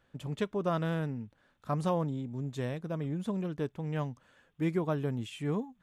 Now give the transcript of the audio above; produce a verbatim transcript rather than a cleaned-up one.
정책보다는 감사원 이 문제, 그다음에 윤석열 대통령 외교 관련 이슈,